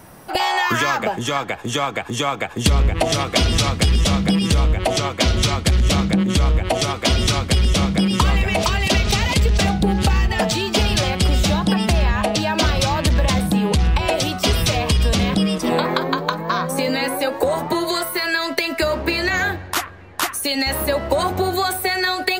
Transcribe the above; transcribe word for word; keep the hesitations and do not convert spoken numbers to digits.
Joga, joga, joga, joga, joga, joga, joga, joga, joga, joga, joga, joga, joga, joga, joga, joga. Olha minha cara de preocupada. D J Leco, J P A e a maior do Brasil. É hit certo, né? Se não é seu corpo, você não tem que opinar. Se não é seu corpo, você não tem